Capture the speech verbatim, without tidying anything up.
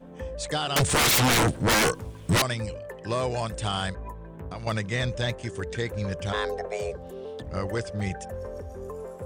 Scott, unfortunately, we're running low on time. I want to again thank you for taking the time to be uh, with me t-